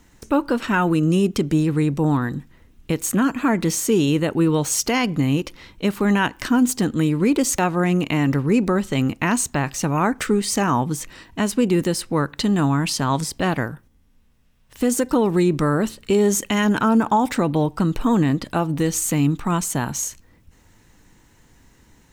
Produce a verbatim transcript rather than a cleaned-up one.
Spoke of how we need to be reborn. It's not hard to see that we will stagnate if we're not constantly rediscovering and rebirthing aspects of our true selves as we do this work to know ourselves better. Physical rebirth is an unalterable component of this same process.